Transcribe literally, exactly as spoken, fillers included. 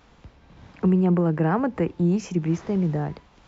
у меня была грамота и серебристая медаль